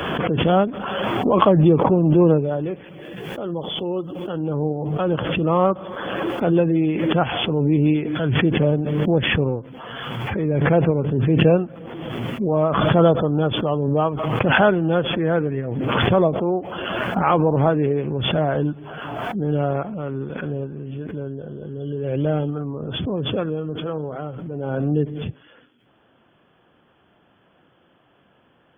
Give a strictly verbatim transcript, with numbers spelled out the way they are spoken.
فساد. وقد يكون دون ذلك، المقصود أنه الاختلاط الذي تحصل به الفتن والشرور. فإذا كثرت الفتن واختلط الناس بعضهم بعض كحال الناس في هذا اليوم، اختلطوا عبر هذه الوسائل من الإعلام، الوسائل المتنوعة من النت